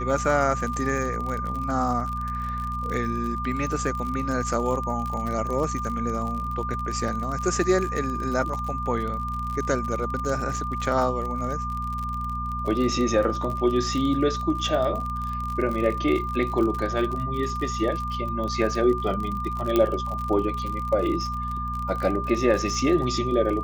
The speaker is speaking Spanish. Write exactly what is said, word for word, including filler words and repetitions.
vas a sentir eh, bueno, una el pimiento se combina el sabor con, con el arroz y también le da un toque especial, ¿no? Esto sería el, el, el arroz con pollo. ¿Qué tal? ¿De repente has escuchado alguna vez? Oye, sí, ese arroz con pollo sí lo he escuchado, pero mira que le colocas algo muy especial que no se hace habitualmente con el arroz con pollo aquí en mi país. Acá lo que se hace sí es muy similar a lo